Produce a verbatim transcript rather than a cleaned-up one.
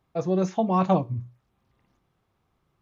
dass wir das Format haben.